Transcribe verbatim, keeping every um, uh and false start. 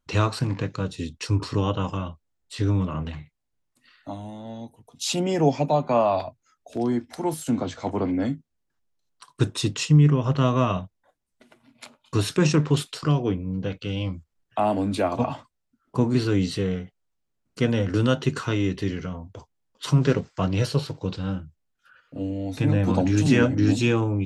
대학생 때까지 춤 프로 하다가 지금은 안 해. 아, 그렇군. 취미로 하다가 거의 프로 수준까지 가버렸네. 그치, 취미로 하다가 그 스페셜 포스 투라고 있는데 게임. 아, 뭔지 거, 알아. 거기서 이제 걔네 루나틱 하이 애들이랑 막 상대로 많이 했었었거든. 오, 걔네 생각보다 막 엄청 류지영, 유명했네. 류지영